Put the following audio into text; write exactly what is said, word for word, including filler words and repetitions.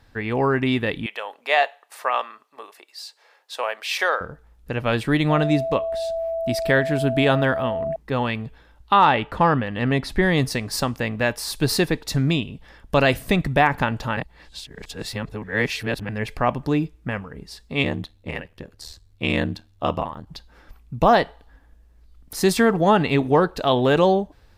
superiority that you don't get from movies. So I'm sure that if I was reading one of these books, these characters would be on their own, going, I, Carmen, am experiencing something that's specific to me, but I think back on time. And there's probably memories and anecdotes and a bond. But Sisterhood one, it worked a little